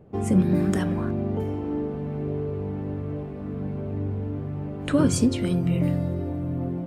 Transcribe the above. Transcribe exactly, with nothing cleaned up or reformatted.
C'est mon monde à moi. Toi aussi tu as une bulle.